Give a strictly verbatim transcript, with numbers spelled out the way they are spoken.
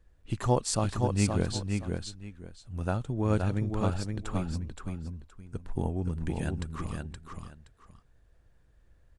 He caught sight of the negress, and without a word having passed between them, the poor woman began to cry.